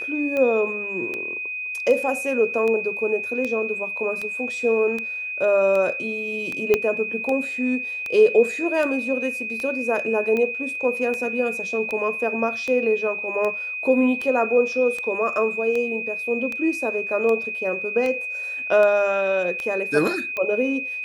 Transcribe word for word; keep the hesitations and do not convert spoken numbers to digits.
plus euh, effacé le temps de connaître les gens, de voir comment ça fonctionne. Euh, il, il était un peu plus confus. Et au fur et à mesure des épisodes, il a, il a gagné plus de confiance en lui en sachant comment faire marcher les gens, comment communiquer la bonne chose, comment envoyer une personne de plus avec un autre qui est un peu bête, euh, qui allait C'est faire vrai? des conneries.